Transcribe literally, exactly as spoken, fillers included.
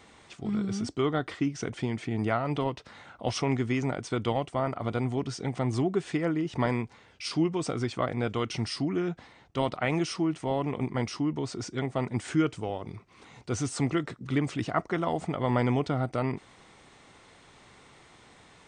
wurde. Mhm. Es ist Bürgerkrieg seit vielen, vielen Jahren dort auch schon gewesen, als wir dort waren. Aber dann wurde es irgendwann so gefährlich. Mein Schulbus, also ich war in der deutschen Schule dort eingeschult worden und mein Schulbus ist irgendwann entführt worden. Das ist zum Glück glimpflich abgelaufen, aber meine Mutter hat dann